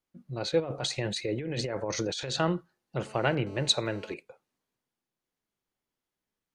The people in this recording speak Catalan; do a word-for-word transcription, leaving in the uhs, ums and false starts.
La seva paciència i unes llavors de sèsam el faran immensament ric.